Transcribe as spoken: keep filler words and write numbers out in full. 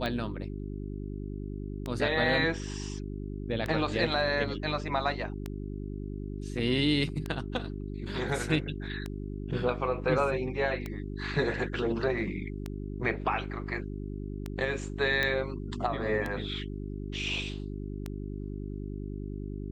¿Cuál nombre? O sea, es... de la en, los, en, la, en, en los Himalaya. Sí. Sí. En la frontera de India y la India y Nepal, creo que es. Este, a ver.